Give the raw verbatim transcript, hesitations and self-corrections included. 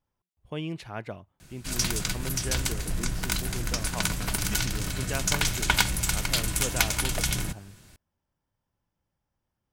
欢迎查找并订阅 Common Gender 的微信公众账号，具体的添加方式查看各大播客平台。